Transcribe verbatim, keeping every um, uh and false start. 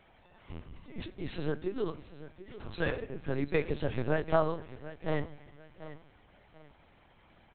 hizo sentido. Entonces, Felipe, que se ha refrescado, eh,